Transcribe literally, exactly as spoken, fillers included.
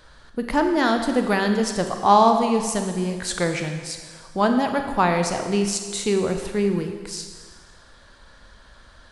We come now to the grandest of all the Yosemite excursions, one that requires at least two or three weeks.